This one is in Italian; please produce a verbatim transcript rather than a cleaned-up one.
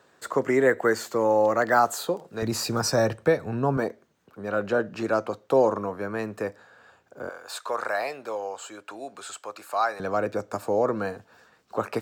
scoprire questo ragazzo, Nerissima Serpe, un nome che mi era già girato attorno ovviamente eh, scorrendo su YouTube, su Spotify, nelle varie piattaforme, qualche